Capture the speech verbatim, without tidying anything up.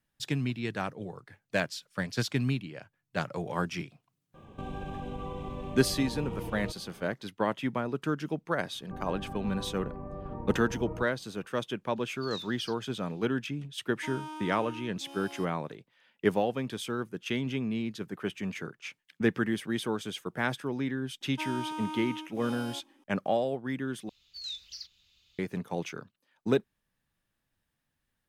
franciscan media dot org. That's franciscan media dot org. This season of The Francis Effect is brought to you by Liturgical Press in Collegeville, Minnesota. Liturgical Press is a trusted publisher of resources on liturgy, scripture, theology, and spirituality, evolving to serve the changing needs of the Christian church. They produce resources for pastoral leaders, teachers, engaged learners, and all readers of faith and culture. Lit